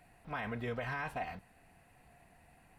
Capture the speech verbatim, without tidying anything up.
ใหม่มันยืมไปห้าแสน